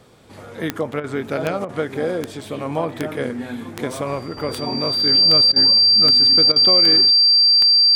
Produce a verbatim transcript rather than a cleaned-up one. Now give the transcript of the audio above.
Il compreso italiano, perché ci sono molti che, che sono, sono nostri, nostri, nostri spettatori.